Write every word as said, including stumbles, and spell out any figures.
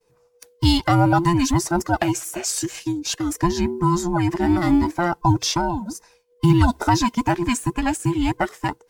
Et à un moment donné, je me suis rendu compte, hey, ça suffit, je pense que j'ai besoin vraiment de faire autre chose. Et l'autre projet qui est arrivé, c'était la série Imparfaite.